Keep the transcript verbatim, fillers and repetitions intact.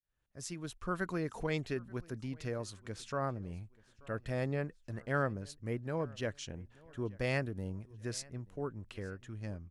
As he was perfectly acquainted with the details of gastronomy, D'Artagnan and Aramis made no objection to abandoning this important care to him.